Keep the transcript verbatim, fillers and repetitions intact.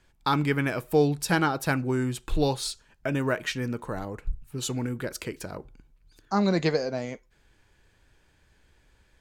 I'm giving it a full ten out of ten woos plus an erection in the crowd for someone who gets kicked out. I'm going to give it an eight.